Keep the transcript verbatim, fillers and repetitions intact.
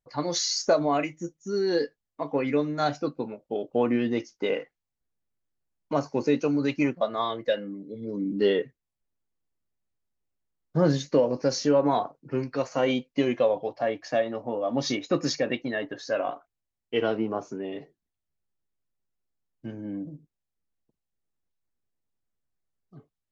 楽しさもありつつ、まあ、こう、いろんな人ともこう、交流できて、まあ、こう、成長もできるかな、みたいなのを思うんで、なのでちょっと私はまあ、文化祭っていうよりかは、こう、体育祭の方が、もし一つしかできないとしたら、選びますね。うん。